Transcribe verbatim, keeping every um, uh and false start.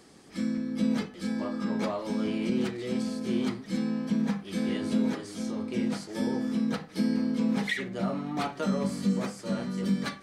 Без похвалы и лести и без высоких слов всегда матрос-спасатель